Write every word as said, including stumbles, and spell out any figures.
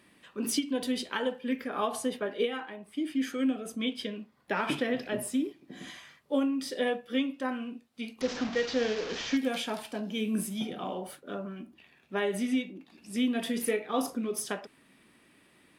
Und zieht natürlich alle Blicke auf sich, weil er ein viel, viel schöneres Mädchen darstellt als sie. Und äh, bringt dann die, die komplette Schülerschaft dann gegen sie auf, ähm, weil sie, sie sie natürlich sehr ausgenutzt hat.